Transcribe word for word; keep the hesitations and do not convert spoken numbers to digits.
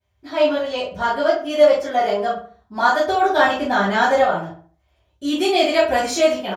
ഹൈമറിലെ ഭഗവത്ഗീത വെച്ചുള്ള രംഗം മതത്തോട് കാണിക്കുന്ന അനാദരവാണ്. ഇതിനെതിരെ പ്രതിഷേധിക്കണം.